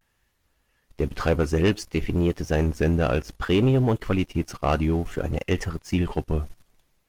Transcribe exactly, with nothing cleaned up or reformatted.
Der Betreiber selbst definierte seinen Sender als Premium- und Qualitätsradio für eine ältere Zielgruppe.